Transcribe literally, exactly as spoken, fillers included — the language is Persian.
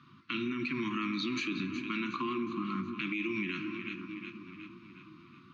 الانم که ماه رمضان شده، من نه کار میکنم نه بیرون میرم.